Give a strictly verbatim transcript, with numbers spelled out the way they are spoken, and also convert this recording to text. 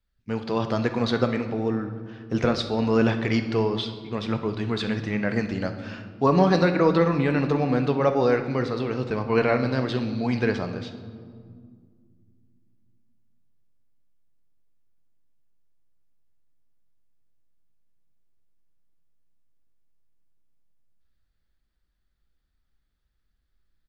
Me gustó bastante conocer también un poco el, el trasfondo de las criptos y conocer los productos de inversiones que tienen en Argentina. Podemos agendar, creo, otra reunión en otro momento para poder conversar sobre estos temas, porque realmente me parecen muy interesantes.